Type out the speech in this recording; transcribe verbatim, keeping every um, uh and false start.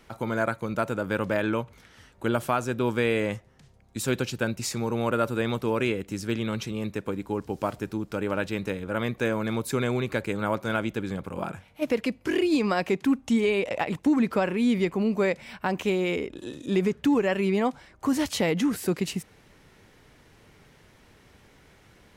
a come l'ha raccontata è davvero bello. Quella fase dove di solito c'è tantissimo rumore dato dai motori e ti svegli, non c'è niente, poi di colpo parte tutto, arriva la gente, è veramente un'emozione unica che una volta nella vita bisogna provare. È perché prima che tutti eh, il pubblico arrivi e comunque anche le vetture arrivino, cosa c'è? Giusto che ci